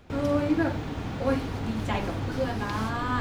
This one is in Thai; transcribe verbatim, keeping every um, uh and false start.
เฮ้ยแบบโอ๊ยดีใจกับเพื่อนนะ